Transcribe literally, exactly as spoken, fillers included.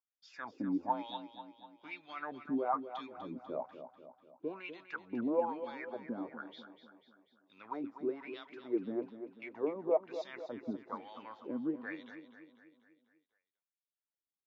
Circle rolling, we wanted to outdo Dupont. He needed to blow away the doubters. In the weeks leading up to the event, he drove up to San Francisco almost every day.